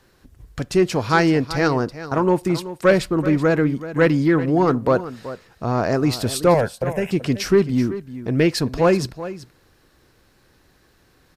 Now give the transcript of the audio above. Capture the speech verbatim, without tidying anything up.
potential high-end talent. I don't know if these freshmen will be ready, ready year one, but uh, at least to start. But if they can contribute and make some plays,